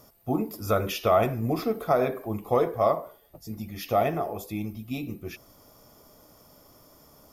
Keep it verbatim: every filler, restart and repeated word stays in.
Buntsandstein, Muschelkalk und Keuper sind die Gesteine, aus denen die Gegend besteht.